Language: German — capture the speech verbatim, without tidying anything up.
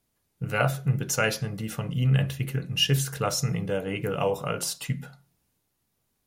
Werften bezeichnen die von ihnen entwickelten Schiffsklassen in der Regel auch als Typ.